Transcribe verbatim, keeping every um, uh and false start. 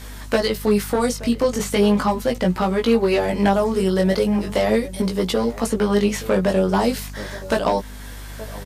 But if we force people to stay in conflict and poverty, we are not only limiting their individual possibilities for a better life, but also